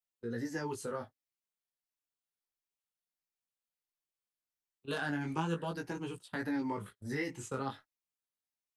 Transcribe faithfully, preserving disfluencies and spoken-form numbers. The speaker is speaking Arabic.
لذيذة أوي الصراحة. لا، أنا من بعد البعد التالت ما شفتش حاجة تانية لمارفل، زهقت الصراحة.